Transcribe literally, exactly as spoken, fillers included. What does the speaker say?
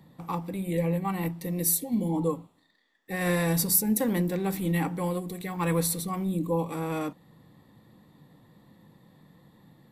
aprire le manette in nessun modo. Eh, sostanzialmente alla fine abbiamo dovuto chiamare questo suo amico, eh,